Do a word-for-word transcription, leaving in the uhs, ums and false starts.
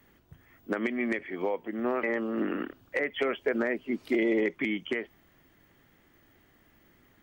να μην είναι φυγόπινο, ε, έτσι ώστε να έχει και ποιικές